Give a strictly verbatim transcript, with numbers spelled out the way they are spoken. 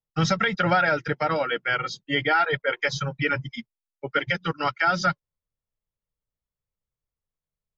Non saprei trovare altre parole per spiegare perché sono piena di vita o perché torno a casa